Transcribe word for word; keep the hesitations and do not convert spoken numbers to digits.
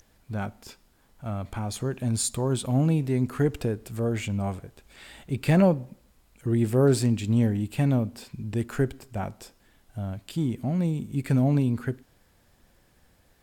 that uh, password and stores only the encrypted version of it. It cannot reverse engineer. You cannot decrypt that uh, key. Only you can only encrypt.